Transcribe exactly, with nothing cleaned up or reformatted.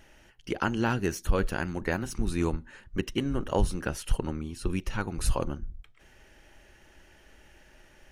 Die Anlage ist heute ein modernes Museum mit Innen- und Außengastronomie sowie Tagungsräumen.